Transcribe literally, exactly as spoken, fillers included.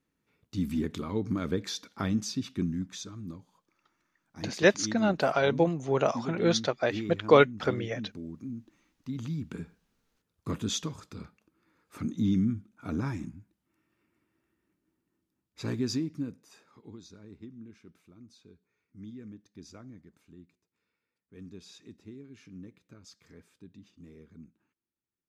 die wir glauben, erwächst einzig genügsam noch. Das letztgenannte Album wurde auch in Österreich mit Gold prämiert. Boden, die Liebe, Gottes Tochter, von ihm allein. Sei gesegnet, o sei himmlische Pflanze, mir mit Gesange gepflegt, wenn des ätherischen Nektars Kräfte dich nähren,